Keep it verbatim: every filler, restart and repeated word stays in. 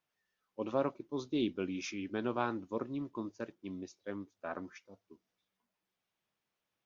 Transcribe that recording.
O dva roky později byl již jmenován dvorním koncertním mistrem v Darmstadtu.